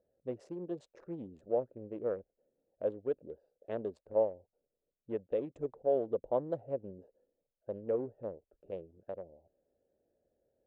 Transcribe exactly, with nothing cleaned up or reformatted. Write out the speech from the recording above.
They seemed as trees walking the earth, as witless and as tall, yet they took hold upon the heavens, and no help came at all.